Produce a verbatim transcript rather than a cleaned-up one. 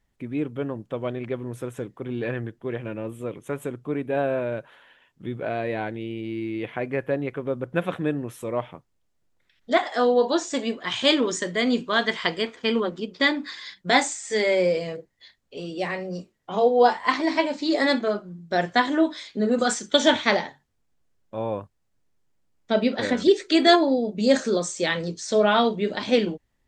كبير بينهم طبعا. اللي جاب المسلسل الكوري للانمي الكوري؟ احنا هنهزر؟ المسلسل الكوري ده بيبقى يعني حاجة تانية كده، بتنفخ منه الصراحة. لا هو بص بيبقى حلو صدقني، في بعض الحاجات حلوة جدا. بس آه، يعني هو احلى حاجة فيه انا ب- برتاح له انه بيبقى ستاشر حلقة. اه. فبيبقى ف- خفيف كده وبيخلص يعني بسرعة وبيبقى حلو.